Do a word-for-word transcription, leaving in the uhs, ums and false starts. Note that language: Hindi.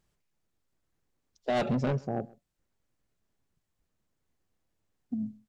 सात है सर, सात। हम्म।